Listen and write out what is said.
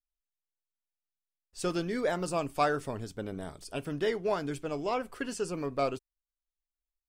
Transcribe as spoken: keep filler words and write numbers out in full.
So the new Amazon Fire Phone has been announced, and from day one there's been a lot of criticism about it.